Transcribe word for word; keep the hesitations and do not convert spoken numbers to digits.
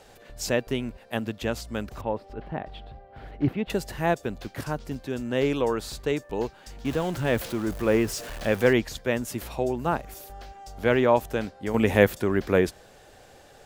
setting and adjustment costs attached. If you just happen to cut into a nail or a staple, you don't have to replace a very expensive whole knife. Very often you only have to replace